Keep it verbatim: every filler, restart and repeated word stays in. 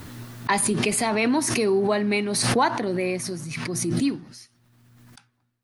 Así que sabemos que hubo al menos cuatro de esos dispositivos.